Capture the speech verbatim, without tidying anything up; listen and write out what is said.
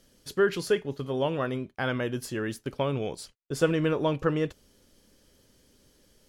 a spiritual sequel to the long-running animated series The Clone Wars. The seventy minute long premiere